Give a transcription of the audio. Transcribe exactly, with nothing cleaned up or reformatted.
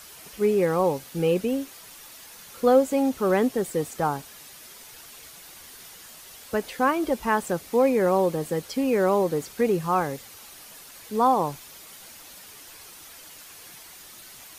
Three-year-old, maybe? Closing parenthesis dot. But trying to pass a four-year-old as a two-year-old is pretty hard. Lol.